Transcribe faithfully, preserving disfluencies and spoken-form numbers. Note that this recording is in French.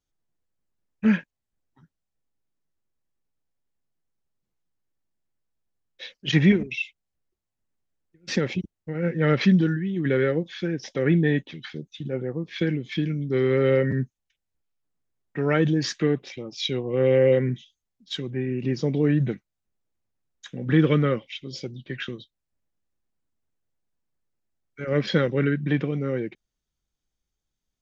J'ai vu euh, aussi un film, ouais, il y a un film de lui où il avait refait, c'est un remake, en fait, il avait refait le film de, euh, de Ridley Scott là, sur, euh, sur des, les androïdes, en Blade Runner, je sais pas si ça dit quelque chose. Il a refait un vrai Blade Runner il y a